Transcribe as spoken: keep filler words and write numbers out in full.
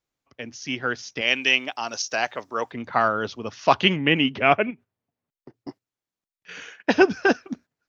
and see her standing on a stack of broken cars with a fucking minigun. And then